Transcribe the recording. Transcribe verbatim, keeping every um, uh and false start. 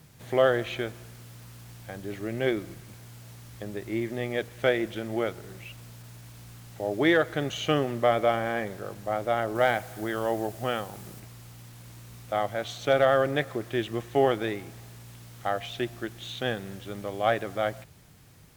flourisheth and is renewed. In the evening it fades and withers. For we are consumed by thy anger, by thy wrath we are overwhelmed. Thou hast set our iniquities before thee, our secret sins in the light of thy